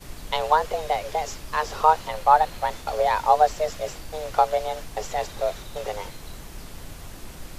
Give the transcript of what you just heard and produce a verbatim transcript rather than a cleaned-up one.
And one thing that gets us hot and bothered when we are overseas is inconvenient access to internet.